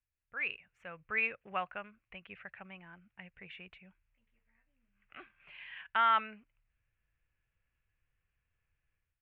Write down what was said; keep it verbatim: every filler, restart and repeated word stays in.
Bree. So Bree, welcome. Thank you for coming on. I appreciate you. Thank you for having me. Um,